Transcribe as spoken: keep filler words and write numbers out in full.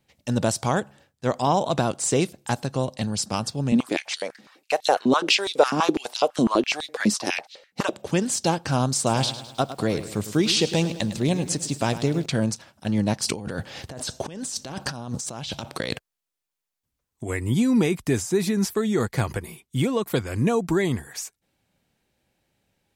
And the best part? They're all about safe, ethical, and responsible manufacturing. Get that luxury vibe without the luxury price tag. Hit up quince.com slash upgrade for free shipping and three sixty-five day returns on your next order. That's quince.com slash upgrade. When you make decisions for your company, you look for the no-brainers.